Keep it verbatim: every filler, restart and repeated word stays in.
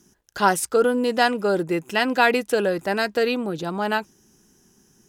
खास करून निदान गर्देंतल्यान गाडी चलयतना तरी म्हज्या मनाक